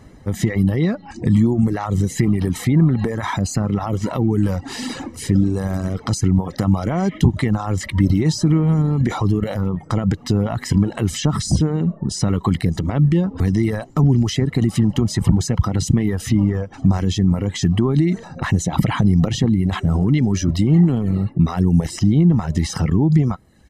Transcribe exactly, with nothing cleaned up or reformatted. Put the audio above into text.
في عناية. اليوم العرض الثاني للفيلم، البارح صار العرض الأول في قصر المؤتمرات وكان عرض كبير ياسر بحضور قرابة أكثر من ألف شخص، الصالة كل كانت معبية، وهذه أول مشاركة لفيلم تونسي في المسابقة الرسمية في مهرجان مراكش الدولي. احنا ساعة فرحانين برشا اللي نحن هوني موجودين مع الممثلين، مع إدريس خروبي، مع